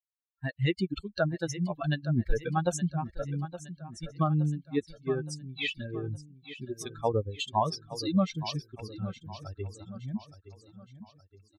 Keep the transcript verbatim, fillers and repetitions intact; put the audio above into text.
hält die gedrückt, damit das eben auf einer Linie bleibt. Wenn man das nicht macht, dann sieht man jetzt hier ziemlich schnell eine Kauderwelsch draus. Also immer schön Shift gedrückt halten bei den Sachen hier.